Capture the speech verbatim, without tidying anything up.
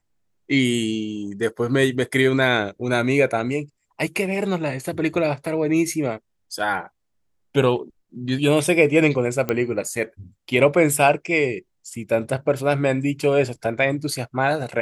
Y después me, me escribe una, una amiga también, hay que vernosla, esta película va a estar buenísima. O sea, pero yo, yo no sé qué tienen con esa película. Se- quiero pensar que si tantas personas me han dicho eso, están tan entusiasmadas,